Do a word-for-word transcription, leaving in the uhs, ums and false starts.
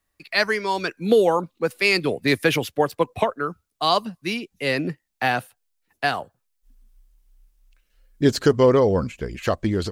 every moment more with FanDuel, the official sportsbook partner of the N F L. It's Kubota Orange Day. Shop the year's